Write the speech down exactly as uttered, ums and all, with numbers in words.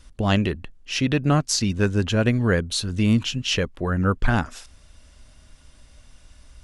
Blinded, she did not see that the jutting ribs of the ancient ship were in her path.